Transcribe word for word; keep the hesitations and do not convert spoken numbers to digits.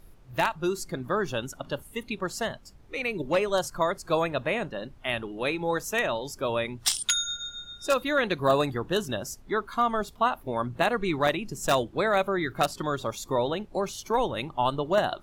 That boosts conversions up to fifty percent, meaning way less carts going abandoned and way more sales going... So if you're into growing your business, your commerce platform better be ready to sell wherever your customers are scrolling or strolling on the web.